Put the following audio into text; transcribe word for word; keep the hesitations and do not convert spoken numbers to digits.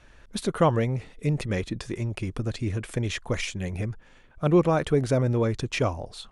Mister Cromering intimated to the innkeeper that he had finished questioning him, and would like to examine the waiter Charles.